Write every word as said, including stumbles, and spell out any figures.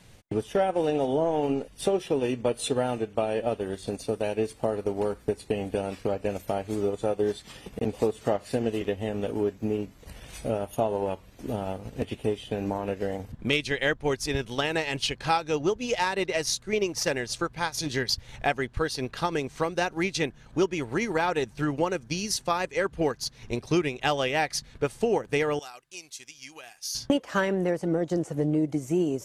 He was traveling alone socially, but surrounded by others, and so that is part of the work that's being done to identify who those others in close proximity to him that would need uh, follow-up uh, education and monitoring. Major airports in Atlanta and Chicago will be added as screening centers for passengers. Every person coming from that region will be rerouted through one of these five airports, including L A X, before they are allowed into the U S Anytime there's emergence of a new disease,